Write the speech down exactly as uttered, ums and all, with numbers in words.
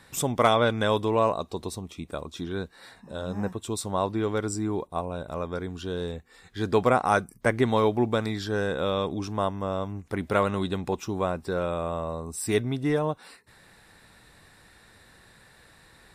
Som práve neodolal a toto som čítal, čiže uh, nepočul som audioverziu, ale, ale verím, že, že dobrá. A tak je môj obľúbený, že uh, už mám um, pripravenú, idem počúvať uh, siedmy diel.